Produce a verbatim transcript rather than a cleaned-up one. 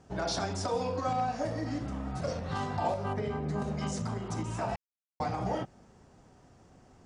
Now shine so bright, all they do is criticize.